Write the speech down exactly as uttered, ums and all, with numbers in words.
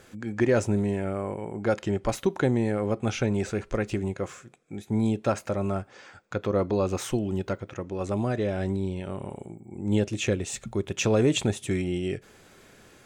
грязными, гадкими поступками в отношении своих противников. Не та сторона, которая была за Сулу, не та, которая была за Мария, они не отличались какой-то человечностью и